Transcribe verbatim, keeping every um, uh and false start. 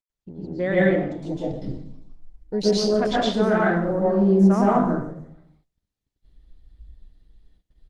He was very much dejected. Ursula touched his arm before he even saw her.